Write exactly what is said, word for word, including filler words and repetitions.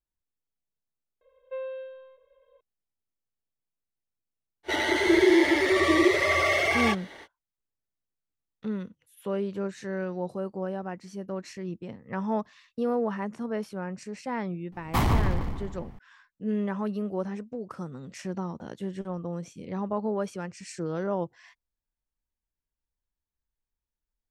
嗯。嗯，所以就是我回国要把这些都吃一遍，然后因为我还特别喜欢吃鳝鱼、白鳝这种，嗯，然后英国它是不可能吃到的，就是这种东西。然后包括我喜欢吃蛇肉，